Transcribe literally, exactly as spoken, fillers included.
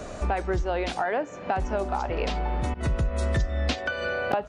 by Brazilian artist Beto Gotti.